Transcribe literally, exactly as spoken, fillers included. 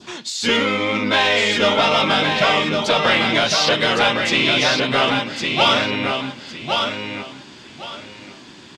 Soon may the wellerman come to bring us sugar and tea and rum. One, one, one.